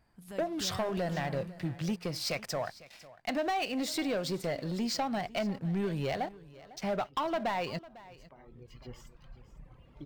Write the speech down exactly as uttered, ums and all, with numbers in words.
Omscholen naar de publieke sector. En bij mij in de studio zitten Lisanne en Murielle. Ze hebben allebei een...